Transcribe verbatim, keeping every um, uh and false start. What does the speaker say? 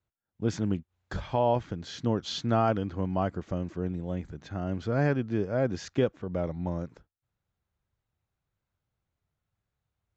listen to me cough and snort snot into a microphone for any length of time. So I had to do, I had to skip for about a month.